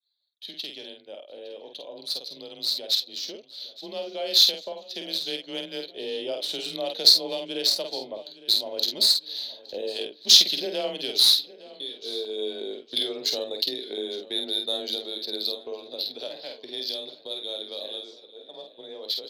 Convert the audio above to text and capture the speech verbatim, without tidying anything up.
Türkiye genelinde e, oto alım satımlarımız gerçekleşiyor. Bunlar gayet şeffaf, temiz ve güvenilir, e, ya, sözünün arkasında olan bir esnaf olmak bizim amacımız. E, bu şekilde devam ediyoruz. E, biliyorum şu andaki e, benim de daha önce böyle televizyon programlarında heyecanlık var galiba anladım ama bunu yavaş yavaş